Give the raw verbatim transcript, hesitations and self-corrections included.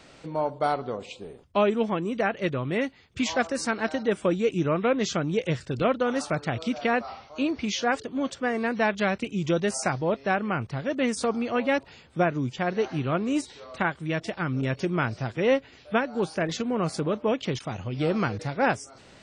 ما برداشته. آقای روحانی در ادامه پیشرفت صنعت دفاعی ایران را نشانی اقتدار دانست و تاکید کرد این پیشرفت مطمئنا در جهت ایجاد ثبات در منطقه به حساب می آید و رویکرد ایران نیز تقویت امنیت منطقه و گسترش مناسبات با کشورهای منطقه است.